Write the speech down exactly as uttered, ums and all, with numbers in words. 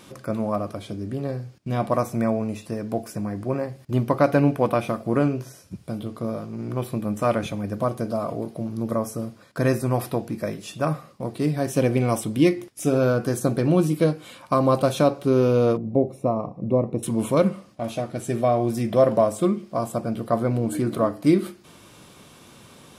că nu arată așa de bine. Neapărat să-mi iau niște boxe mai bune. Din păcate nu pot așa curând, pentru că nu sunt în țară și mai departe, dar oricum nu vreau să creez un off-topic aici, da? Ok, hai să revin la subiect, să testăm pe muzică. Am atașat boxa doar pe subwoofer, așa că se va auzi doar basul, asta pentru că avem un filtru activ.